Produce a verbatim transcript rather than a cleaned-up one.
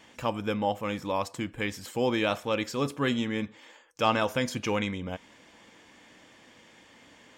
covered them off on his last two pieces for The Athletic. So let's bring him in. Darnell, thanks for joining me, mate.